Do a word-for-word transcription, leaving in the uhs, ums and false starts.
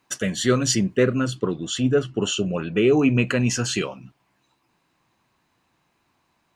Las tensiones internas producidas por su moldeo y mecanización.